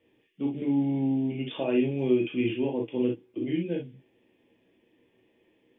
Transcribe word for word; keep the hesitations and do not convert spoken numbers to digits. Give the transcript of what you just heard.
Donc nous, nous travaillons euh, tous les jours pour notre commune.